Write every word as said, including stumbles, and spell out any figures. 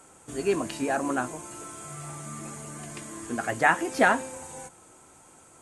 Sige, mag-C R muna ako. So, naka-jacket siya.